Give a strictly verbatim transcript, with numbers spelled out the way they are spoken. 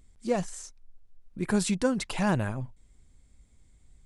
Yes, because you don't care now.